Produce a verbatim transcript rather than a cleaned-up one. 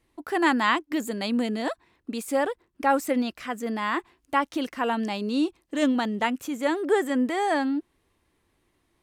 खोनाना गोजोन्नाय मोनो बिसोर गावसोरनि खाजोना दाखिल खालामनायनि रोंमोन्दांथिजों गोजोनदों।